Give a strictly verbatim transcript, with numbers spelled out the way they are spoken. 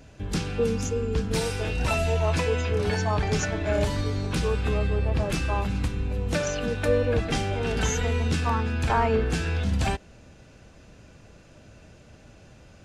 Please see more than one hundred of his reviews of this hotel. You can go to agoda dot com. Its review rating is seven point five.